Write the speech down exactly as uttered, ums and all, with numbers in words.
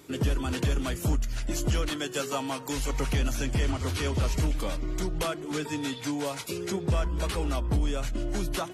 Nejerma nejerma my foot is Johnny mejaza magunzo toke na senke matokeo utashtuka. Too bad wezi nijua, too bad mpaka unabuya. Who's that